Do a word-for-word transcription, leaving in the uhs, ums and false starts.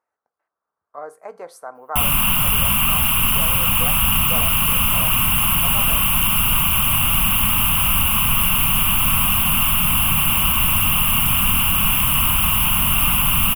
Az egyes számú